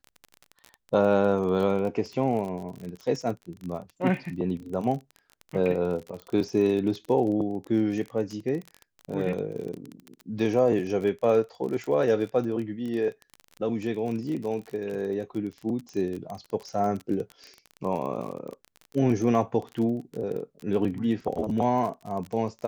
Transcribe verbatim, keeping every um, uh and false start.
Euh, la question, elle est très simple. Bah, foot, Ouais, bien évidemment, OK, euh, parce que c'est le sport où- que j'ai pratiqué. oui, Euh, déjà, j'avais pas trop le choix. Il n'y avait pas de rugby euh, là où j'ai grandi, donc euh, il n'y a que le foot. C'est un sport simple. Bon, euh, on joue n'importe où. Euh, le rugby, oui, il faut au moins un bon stade